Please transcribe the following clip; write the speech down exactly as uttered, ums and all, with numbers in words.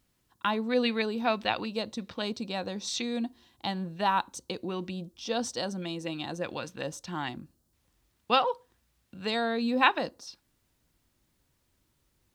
I really, really hope that we get to play together soon and that it will be just as amazing as it was this time. Well, there you have it.